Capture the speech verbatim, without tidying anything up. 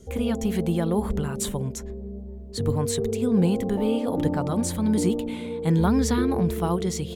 creatieve dialoog plaatsvond. Ze begon subtiel mee te bewegen op de cadans van de muziek en langzaam ontvouwde zich